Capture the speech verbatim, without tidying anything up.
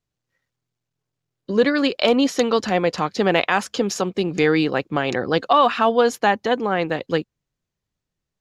literally any single time I talk to him and I ask him something very like minor, like, oh, how was that deadline that like